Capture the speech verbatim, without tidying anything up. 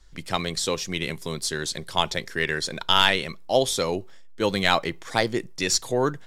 becoming social media influencers and content creators. And I am also building out a private Discord